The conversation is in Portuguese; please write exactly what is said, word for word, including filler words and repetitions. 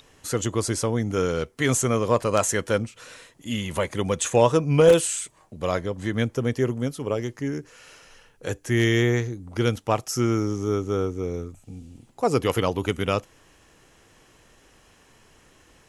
O Sérgio Conceição ainda pensa na derrota de há sete anos e vai querer uma desforra, mas o Braga, obviamente, também tem argumentos. O Braga que até grande parte, de, de, de, quase até ao final do campeonato,